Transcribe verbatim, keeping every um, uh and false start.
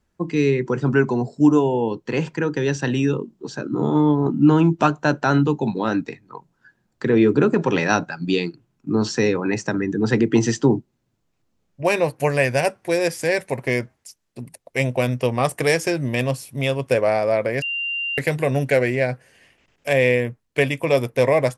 que, por ejemplo, el Conjuro tres creo que había salido, o sea, no, no impacta tanto como antes, ¿no? Creo yo, creo que por la edad también, no sé, honestamente, no sé qué pienses tú. Bueno, por la edad puede ser, porque en cuanto más creces, menos miedo te va a dar eso. Por ejemplo, nunca veía eh, películas de terror